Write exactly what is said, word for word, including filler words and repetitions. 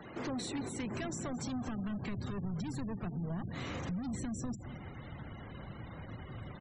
Ensuite, c'est quinze centimes par vingt-quatre heures ou dix euros par mois. mille cinq cents